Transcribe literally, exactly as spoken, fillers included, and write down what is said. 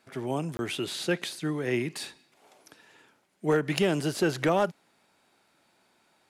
chapter one, verses six through eight, where it begins. It says, God